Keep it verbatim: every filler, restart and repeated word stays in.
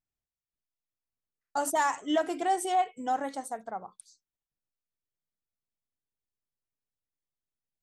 O sea, lo que quiero decir es no rechazar trabajos.